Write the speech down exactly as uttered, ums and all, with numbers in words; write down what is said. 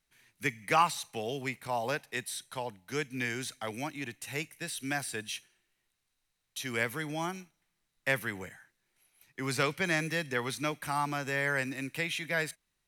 The gospel, we call it. It's called good news. I want you to take this message to everyone, everywhere. It was open-ended. There was no comma there. And in case you guys